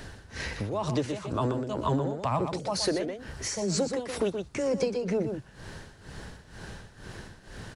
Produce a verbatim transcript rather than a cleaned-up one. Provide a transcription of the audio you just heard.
Voire de faire en même temps, en moment, par exemple, trois semaines sans aucun fruit, que des légumes.